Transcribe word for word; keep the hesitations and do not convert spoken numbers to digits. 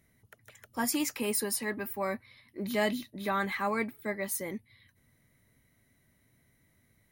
Plessy's case was heard before Judge John Howard Ferguson.